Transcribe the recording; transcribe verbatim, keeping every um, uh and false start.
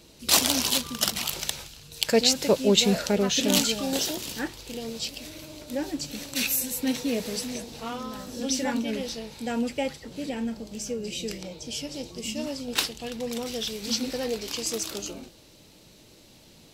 Качество вот очень хорошее. А пеленочки не нужны? А? Пеленочки. Пеленочки? Снохи это же. А, ну смотрели же. Да, мы пять купили, она попросила еще взять. Еще взять? Еще возьмите, по-любому надо же. Здесь никогда не будет, честно скажу.